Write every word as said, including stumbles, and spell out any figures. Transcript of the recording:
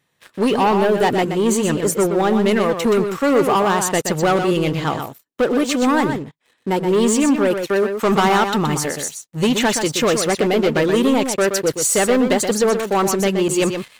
We all know that magnesium is the one mineral to improve all aspects of well-being and health. But which one? Magnesium Breakthrough from Bioptimizers, the trusted choice recommended by leading experts with seven best-absorbed forms of magnesium